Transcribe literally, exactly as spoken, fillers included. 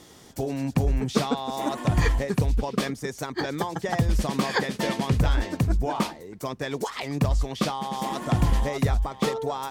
Poum poum chante. Et ton problème c'est simplement qu'elle s'en moque, elle te rend dingue. Boy, quand elle whine dans son chante. Et y a pas que chez toi